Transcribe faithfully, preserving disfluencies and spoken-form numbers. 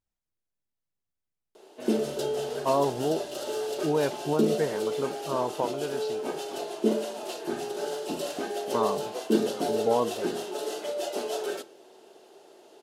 आ, वो वो F one पे है, मतलब फॉर्मूला रेसिंग पे। हाँ, बहुत बढ़िया।